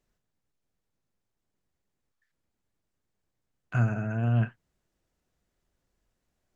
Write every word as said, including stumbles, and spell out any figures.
อ่า